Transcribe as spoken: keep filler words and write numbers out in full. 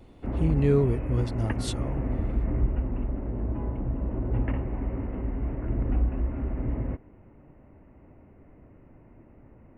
He knew it was not so.